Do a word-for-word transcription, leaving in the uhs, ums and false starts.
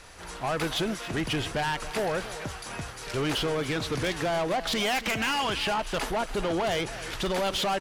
Arvidsson reaches back fourth, doing so against the big guy Alexiak, and now a shot deflected away to the left side.